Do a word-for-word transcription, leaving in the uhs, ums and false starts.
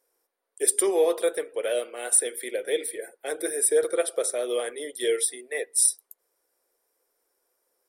Estuvo otra temporada más en Filadelfia antes de ser traspasado a New Jersey Nets.